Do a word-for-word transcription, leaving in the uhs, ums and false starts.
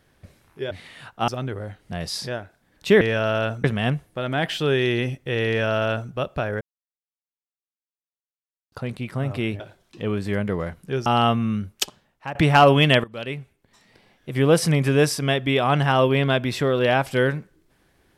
Yeah, uh, it's underwear. Nice. Yeah. Cheers. A, uh, Cheers, man. But I'm actually a uh, butt pirate. Clinky, clinky. Oh, yeah. It was your underwear. It was. Um, happy Halloween, everybody. If you're listening to this, it might be on Halloween, it might be shortly after.